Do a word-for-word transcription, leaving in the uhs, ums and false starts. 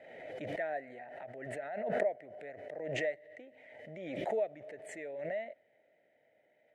Italia a Bolzano proprio per progetti di coabitazione